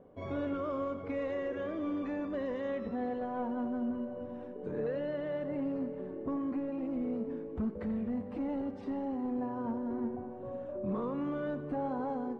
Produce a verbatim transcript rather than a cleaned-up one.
के रंग में ढला तेरी उंगली पकड़ के चला ममता